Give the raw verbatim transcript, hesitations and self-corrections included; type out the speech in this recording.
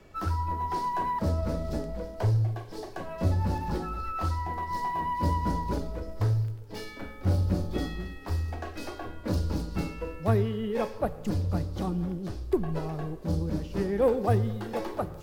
Wait up, but you